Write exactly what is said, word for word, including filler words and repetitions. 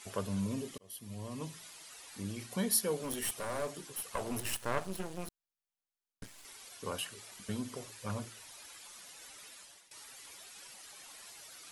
Copa do Mundo no próximo ano e conhecer alguns estados, alguns estados e alguns. Eu acho bem importante.